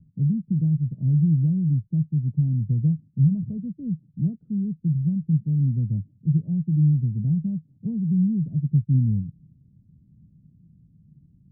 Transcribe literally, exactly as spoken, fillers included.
Now, these two branches argue whether these structures require mezuzah. The whole machlokes is, what creates exemption for the mezuzah? Is it also being used as a bathhouse, or is it being used as a perfume room?